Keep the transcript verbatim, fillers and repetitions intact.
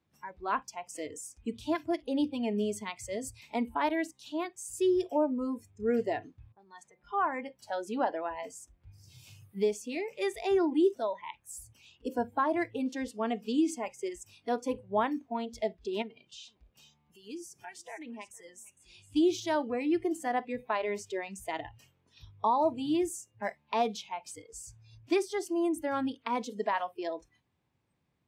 are blocked hexes. You can't put anything in these hexes, and fighters can't see or move through them, unless a card tells you otherwise. This here is a lethal hex. If a fighter enters one of these hexes, they'll take one point of damage. These are starting hexes. These show where you can set up your fighters during setup. All these are edge hexes. This just means they're on the edge of the battlefield.